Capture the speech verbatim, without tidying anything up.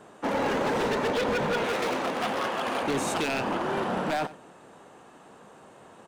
Just uh, about